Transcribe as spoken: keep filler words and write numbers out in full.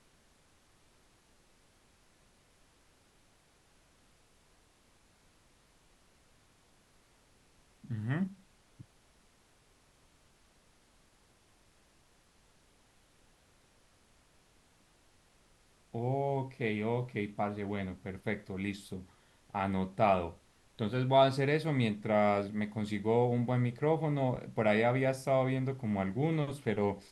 Ujú. Ok, ok, parce, bueno, perfecto, listo, anotado. Entonces voy a hacer eso mientras me consigo un buen micrófono. Por ahí había estado viendo como algunos, pero